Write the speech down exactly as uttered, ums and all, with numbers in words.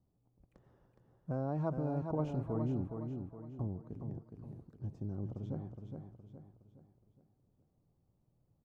Uh, I have uh, a have question a for question you. For you. Oh, oké. Okay, okay. Het is een outro.